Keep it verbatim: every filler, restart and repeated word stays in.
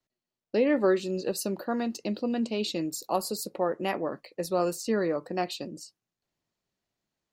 Later versions of some current implementations also support network as well as serial connections.